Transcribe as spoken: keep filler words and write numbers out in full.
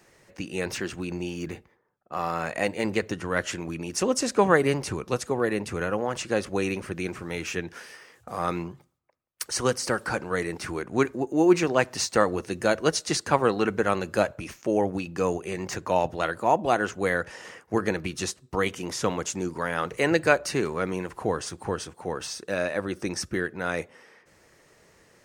the answers we need uh, and, and get the direction we need. So let's just go right into it. Let's go right into it. I don't want you guys waiting for the information. Um, so let's start cutting right into it. What, what would you like to start with? The gut? Let's just cover a little bit on the gut before we go into gallbladder. Gallbladder's where we're going to be just breaking so much new ground. And the gut too. I mean, of course, of course, of course. Uh, everything Spirit and I